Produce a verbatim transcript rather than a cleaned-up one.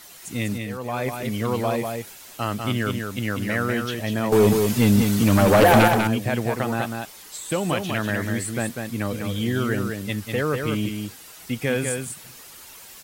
in, in their life, life, in your life, life um, um, in your in your, in your in marriage. marriage. I know in, in, in you know my wife yeah, and I, we've had to work, work on, that. on that so much so in our marriage. We spent you know a year in, in, in therapy because